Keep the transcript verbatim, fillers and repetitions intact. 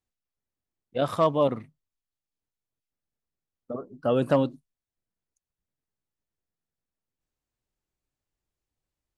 يا خبر. طب طب انت مت...